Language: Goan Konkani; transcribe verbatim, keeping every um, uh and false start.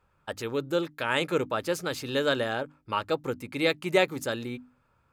हाचेबद्दल कांय करपाचेंच नाशिल्लें जाल्यार म्हाका प्रतिक्रिया कित्याक विचारली?